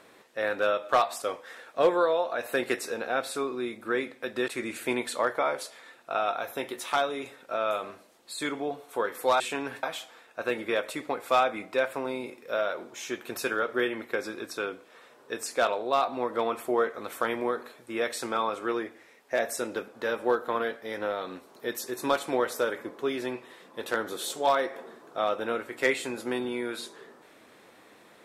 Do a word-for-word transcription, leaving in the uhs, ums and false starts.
And uh, props to him. Overall, I think it's an absolutely great addition to the Phoenix Archives. Uh, I think it's highly um, suitable for a flash cache. I think if you have two point five, you definitely uh, should consider upgrading because it, it's a it's got a lot more going for it on the framework. The X M L has really had some dev, dev work on it, and um, it's it's much more aesthetically pleasing in terms of swipe, uh, the notifications menus.